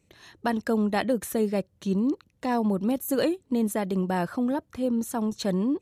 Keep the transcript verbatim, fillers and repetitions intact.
Ban công đã được xây gạch kín cao một mét rưỡi nên gia đình bà không lắp thêm song chấn